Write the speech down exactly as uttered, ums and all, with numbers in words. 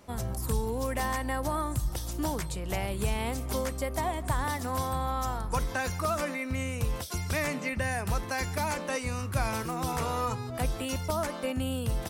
சூடானவோ மூச்சுல ஏன் கூச்சத்தை காணோம். பொட்ட கோழி நீ மேஞ்சிட மொத்த காட்டையும் காணோம். கட்டி போட்டு நீ